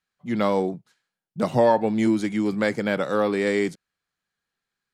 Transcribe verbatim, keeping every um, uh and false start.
you know, the horrible music you was making at an early age.